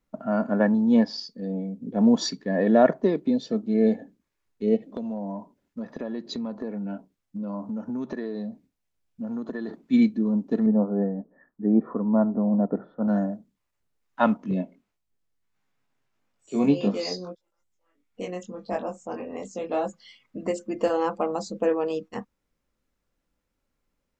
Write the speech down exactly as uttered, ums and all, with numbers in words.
a, a la niñez, eh, la música. El arte pienso que, que es como nuestra leche materna, nos, nos nutre, nos nutre el espíritu en términos de, de ir formando una persona amplia. Qué Sí, bonito. tienes mucha, tienes mucha razón en eso y lo has descrito de una forma súper bonita.